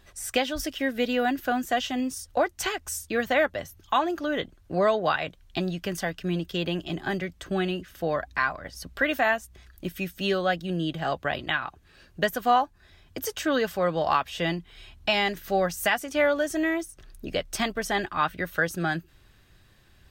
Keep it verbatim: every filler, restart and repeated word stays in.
Schedule secure video and phone sessions or text your therapist, all included, worldwide, and you can start communicating in under twenty-four hours. So pretty fast if you feel like you need help right now. Best of all, it's a truly affordable option. And for Sassy Tarot listeners, you get ten percent off your first month.